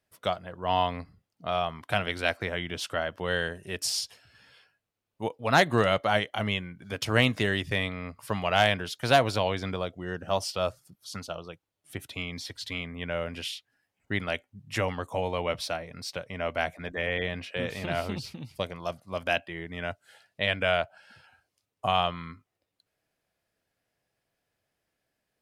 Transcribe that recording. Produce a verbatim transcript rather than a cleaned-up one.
gotten it wrong, um, kind of exactly how you described, where it's, when I grew up, I, I mean, the terrain theory thing, from what I understood, because I was always into like weird health stuff since I was like fifteen, sixteen, you know, and just reading like Joe Mercola website and stuff, you know, back in the day and shit, you know, who's fucking love, love that dude, you know, and, uh, um,